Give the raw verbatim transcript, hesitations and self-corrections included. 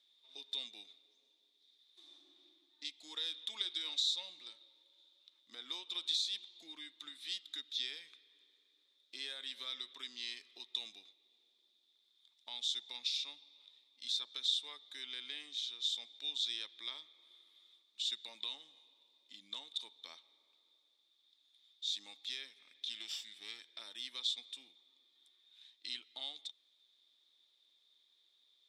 au tombeau. Ils couraient tous les deux ensemble, mais l'autre disciple courut plus vite que Pierre et arriva le premier au tombeau. En se penchant, il s'aperçoit que les linges sont posés à plat, cependant, il n'entre pas. Simon-Pierre, qui le suivait, arrive à son tour. Il entre